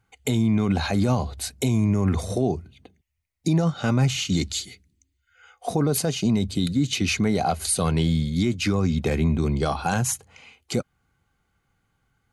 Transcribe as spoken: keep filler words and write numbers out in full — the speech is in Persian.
عین الحیات، عین الخلد، اینا همش یکیه. خلاصش اینه که یه چشمه افسانه‌ای یه جایی در این دنیا هست که